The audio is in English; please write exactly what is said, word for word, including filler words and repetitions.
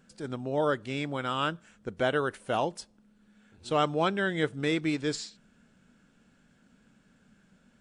and the more a game went on, the better it felt. So I'm wondering if maybe this